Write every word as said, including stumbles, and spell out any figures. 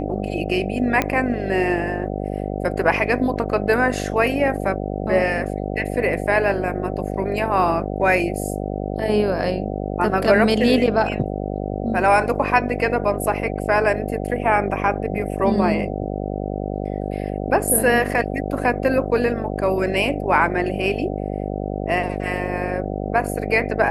وجايبين مكن آه، فبتبقى حاجات متقدمة شوية، اه. فبتفرق فعلا لما تفرميها كويس. ايوه ايوه، طب انا جربت كملي لي بقى. الاتنين. مم. فلو عندكم حد كده بنصحك فعلا انت تروحي عند حد بيفرمها مم. يعني. بس آه، طيب. خليته خدت له كل المكونات وعملها لي. آه، بس رجعت بقى